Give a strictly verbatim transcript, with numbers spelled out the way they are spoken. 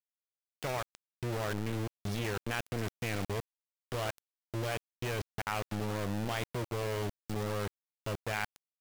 start to our new year, and that's understandable, but let's just have more micro goals, more of that